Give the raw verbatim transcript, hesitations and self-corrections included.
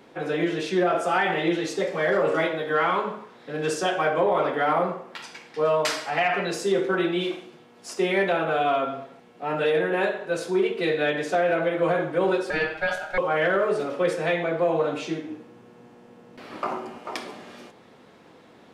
Because I usually shoot outside and I usually stick my arrows right in the ground and then just set my bow on the ground. Well, I happened to see a pretty neat stand on uh, on the internet this week, and I decided I'm going to go ahead and build it so I can put my arrows and a place to hang my bow when I'm shooting.